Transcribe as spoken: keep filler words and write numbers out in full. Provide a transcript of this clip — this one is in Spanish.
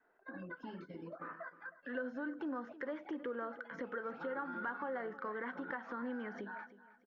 Los últimos tres títulos se produjeron bajo la discográfica Sony Music.